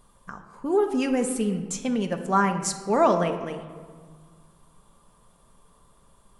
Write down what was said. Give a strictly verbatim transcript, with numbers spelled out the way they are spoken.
Now, who of you has seen Timmy the Flying Squirrel lately?